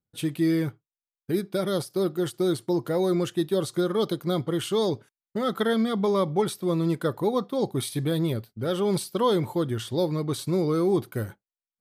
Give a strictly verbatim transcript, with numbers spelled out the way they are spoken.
«Чики, ты, Тарас, только что из полковой мушкетерской роты к нам пришел, а кроме балабольства, ну никакого толку с тебя нет. Даже он строем ходишь, словно бы снулая утка.